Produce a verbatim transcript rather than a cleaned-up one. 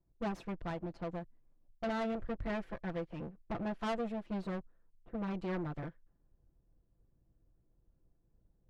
"Yes," replied Matilda, "and I am prepared for everything but my father's refusal to my dear mother."